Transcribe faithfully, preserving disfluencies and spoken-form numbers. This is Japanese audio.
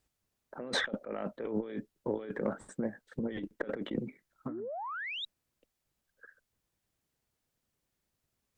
楽しかったなって覚え、覚えてますね。その行った時に。